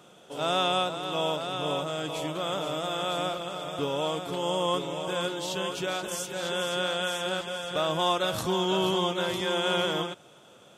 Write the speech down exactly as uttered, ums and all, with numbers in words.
الله اکبر دعا کن دل شکسته بهار خونه